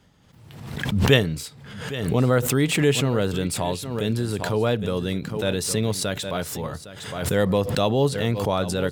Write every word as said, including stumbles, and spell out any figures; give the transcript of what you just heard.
Ben's. Ben's. One of our three traditional residence halls, Ben's is a co-ed building that is single-sex by floor. There are both doubles and quads that are